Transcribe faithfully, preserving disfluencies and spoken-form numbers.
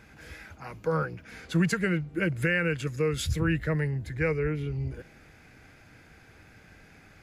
uh, burned. So we took advantage of those three coming together, and